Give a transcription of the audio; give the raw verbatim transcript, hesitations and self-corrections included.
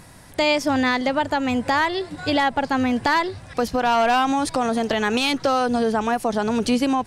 Zonal departamental y la departamental. Pues por ahora vamos con los entrenamientos, nos estamos esforzando muchísimo.